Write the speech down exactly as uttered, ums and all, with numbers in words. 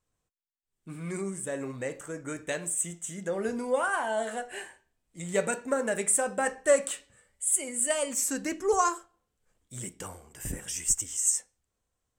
Nous allons mettre Gotham City dans le noir. Il y a Batman avec sa Bat-Tech. Ses ailes se déploient. Il est temps de faire justice.